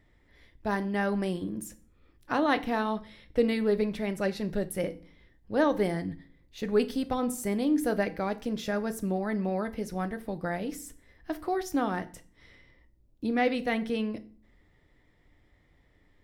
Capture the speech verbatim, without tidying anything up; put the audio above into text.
By no means. I like how the New Living Translation puts it. Well then, should we keep on sinning so that God can show us more and more of his wonderful grace? Of course not. You may be thinking,